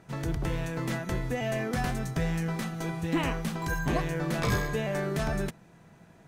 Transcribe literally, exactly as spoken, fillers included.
I'm a bear, I'm a bear, I'm a bear, I'm a bear, I'm a bear, I'm a bear, I'm a